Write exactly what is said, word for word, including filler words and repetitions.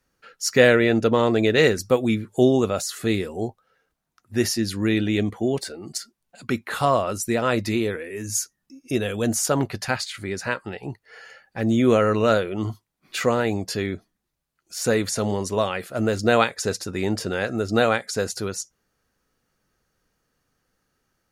scary and demanding it is. But we, all of us feel this is really important because the idea is, you know, when some catastrophe is happening and you are alone trying to save someone's life and there's no access to the internet and there's no access to a